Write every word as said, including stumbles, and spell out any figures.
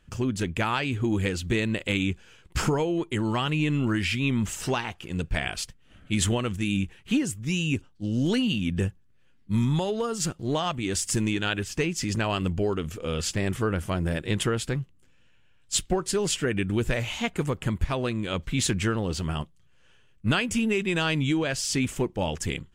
Includes a guy who has been a pro-Iranian regime flack in the past. He's one of the, he is the lead mullah's lobbyists in the United States. He's now on the board of uh, Stanford. I find that interesting. Sports Illustrated with a heck of a compelling uh, piece of journalism out. nineteen eighty-nine U S C football team.